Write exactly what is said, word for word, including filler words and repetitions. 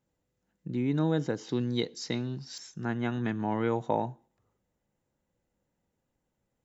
do you know where is Sun Yat Sen Nanyang Memorial Hall